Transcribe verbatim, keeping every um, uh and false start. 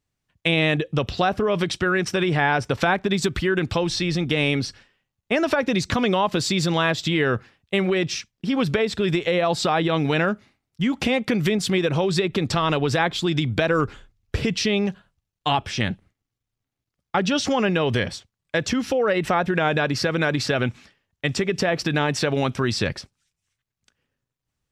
And the plethora of experience that he has, the fact that he's appeared in postseason games, and the fact that he's coming off a season last year in which he was basically the A L Cy Young winner, you can't convince me that Jose Quintana was actually the better pitching option. I just want to know this. At two four eight, five three nine, nine seven nine seven and ticket text to nine seven one three six.